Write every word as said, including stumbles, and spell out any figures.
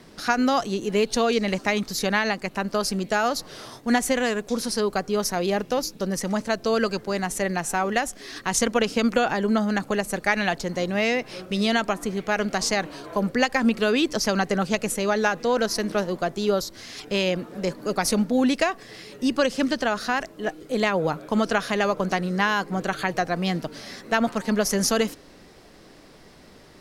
Y de hecho hoy en el stand institucional, al que están todos invitados, una serie de recursos educativos abiertos donde se muestra todo lo que pueden hacer en las aulas. Ayer, por ejemplo, alumnos de una escuela cercana, la ochenta y nueve, vinieron a participar en un taller con placas microbit, o sea, una tecnología que se iguala a todos los centros educativos eh, de educación pública, y por ejemplo trabajar el agua, cómo trabaja el agua contaminada, cómo trabaja el tratamiento. Damos, por ejemplo, sensores